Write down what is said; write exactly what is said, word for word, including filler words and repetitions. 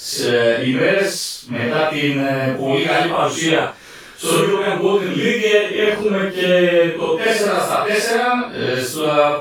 τις ημέρες μετά την πολύ καλή παρουσία στο European Golden League έχουμε και το τέσσερα στα τέσσερα στα